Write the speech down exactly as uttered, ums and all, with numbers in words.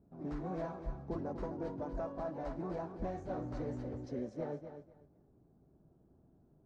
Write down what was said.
Minuya, kula pombe mpaka panda juu ya pesa, cheze cheze